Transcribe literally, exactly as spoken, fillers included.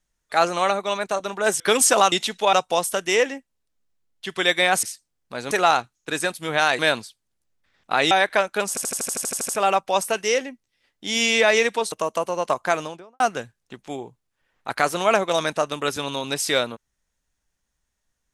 Caso não era regulamentada no Brasil. Cancelado. E, tipo, a aposta dele, tipo, ele ia ganhar, mas sei lá, trezentos mil reais, menos. Aí ia cancelar a aposta dele, e aí ele postou, tal, tal, tal, tal, tal. Cara, não deu nada. Tipo, a casa não era regulamentada no Brasil no- nesse ano.